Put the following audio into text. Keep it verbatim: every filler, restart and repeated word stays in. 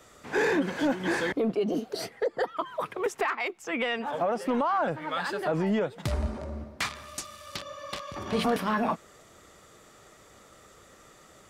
Nehmt ihr den Schlauch? Du bist der Einzige. Aber das ist normal. Also hier. Ich wollte fragen, ob...